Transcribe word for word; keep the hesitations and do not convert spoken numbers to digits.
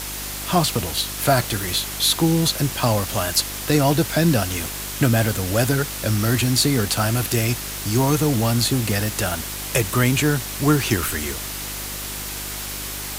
Hospitals, factories, schools, and power plants, they all depend on you. No matter the weather, emergency, or time of day, you're the ones who get it done. At Grainger, we're here for you.